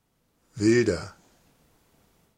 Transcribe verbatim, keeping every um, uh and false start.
wilder